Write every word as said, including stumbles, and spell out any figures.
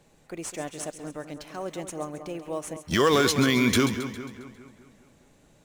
Goody Strategist at Bloomberg Intelligence, along with Dave Wilson. You're listening to